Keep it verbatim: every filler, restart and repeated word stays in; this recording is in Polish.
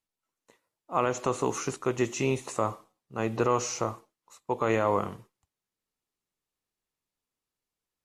"Ależ to są wszystko dzieciństwa, najdroższa!" uspokajałem.